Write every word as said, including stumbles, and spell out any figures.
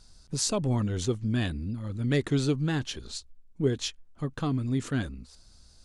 The suborners of men are the makers of matches, which are commonly friends.